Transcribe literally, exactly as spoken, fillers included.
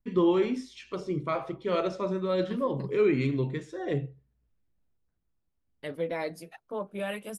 Dois, tipo assim, fa- fiquei horas fazendo ela de novo. Eu ia enlouquecer. É verdade. Pô, pior é que eu